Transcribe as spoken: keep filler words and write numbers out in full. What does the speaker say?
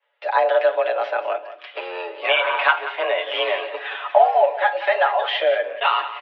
Ein Drittel wurde in Osnabrück. Hm, nee, in Kattenfenne, Linen. Oh, Kattenfenne, auch schön. Ja.